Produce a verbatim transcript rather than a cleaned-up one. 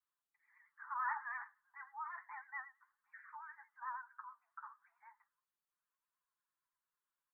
However, the war ended before the plan could be completed.